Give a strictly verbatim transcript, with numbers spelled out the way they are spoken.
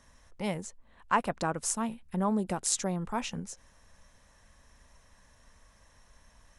is, I kept out of sight and only got stray impressions.